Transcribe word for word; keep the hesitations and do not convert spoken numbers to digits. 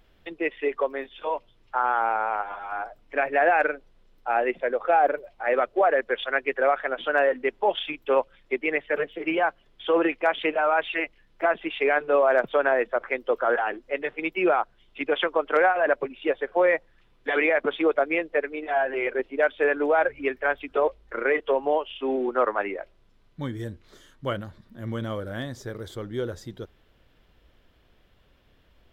se comenzó a trasladar, a desalojar, a evacuar al personal que trabaja en la zona del depósito que tiene cervecería sobre calle Lavalle, casi llegando a la zona de Sargento Cabral. En definitiva, situación controlada, la policía se fue, la brigada de explosivos también termina de retirarse del lugar y el tránsito retomó su normalidad. Muy bien. Bueno, en buena hora, ¿eh? Se resolvió la situación.